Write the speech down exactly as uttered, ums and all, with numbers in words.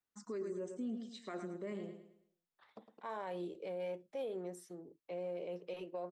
As coisas assim que te fazem bem? Ai, é, tem, assim, é, é, é igual